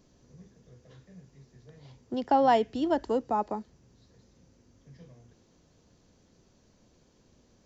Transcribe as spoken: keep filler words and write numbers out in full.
николай пиво твой папа